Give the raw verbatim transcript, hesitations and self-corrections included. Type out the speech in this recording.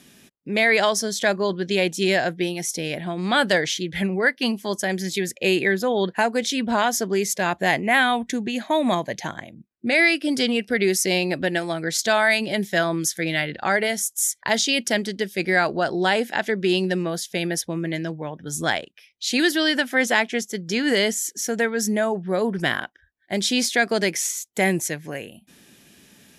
Mary also struggled with the idea of being a stay-at-home mother. She'd been working full-time since she was eight years old. How could she possibly stop that now to be home all the time? Mary continued producing, but no longer starring in films for United Artists, as she attempted to figure out what life after being the most famous woman in the world was like. She was really the first actress to do this, so there was no roadmap, and she struggled extensively.